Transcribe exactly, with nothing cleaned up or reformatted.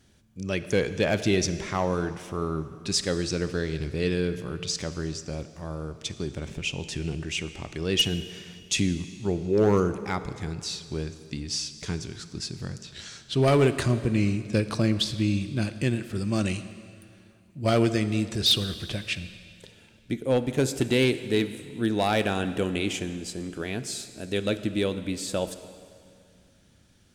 like the, the F D A is empowered for discoveries that are very innovative or discoveries that are particularly beneficial to an underserved population to reward applicants with these kinds of exclusive rights. So why would a company that claims to be not in it for the money, why would they need this sort of protection? Be- well, because to date they've relied on donations and grants. Uh, they'd like to be able to be self